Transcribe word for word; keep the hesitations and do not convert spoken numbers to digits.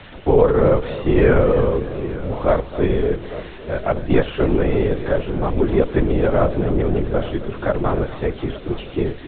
все мухарцы обвешанные, скажем, амулетами разными, у них зашиты в карманах всякие штучки.